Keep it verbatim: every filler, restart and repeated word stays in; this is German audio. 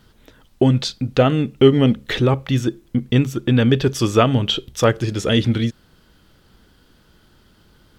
Und dann irgendwann klappt diese in, in der Mitte zusammen und zeigt sich, dass eigentlich ein riesiges